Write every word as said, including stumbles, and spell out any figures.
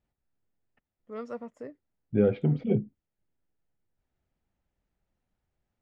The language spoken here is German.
Du nimmst einfach C? Ja, ich nehme C.